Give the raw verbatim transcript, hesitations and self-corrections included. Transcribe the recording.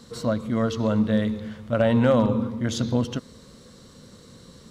like yours one day, but I know you're supposed to